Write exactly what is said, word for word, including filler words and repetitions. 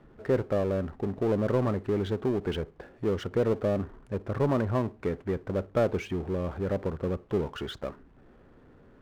kertaalleen, kun kuulemme romanikieliset uutiset, joissa kerrotaan, että romanihankkeet viettävät päätösjuhlaa ja raportoivat tuloksista.